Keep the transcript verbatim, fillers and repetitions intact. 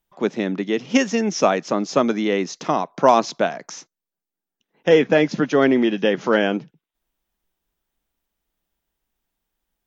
with him to get his insights on some of the A's top prospects. Hey, thanks for joining me today, friend.